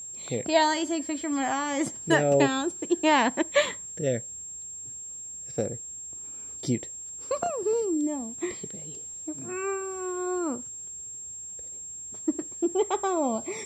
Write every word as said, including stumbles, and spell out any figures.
Here. Yeah, I'll let you take a picture of my eyes. That no. counts. Yeah. There. That's better. Cute. No. Hey, baby. No. No.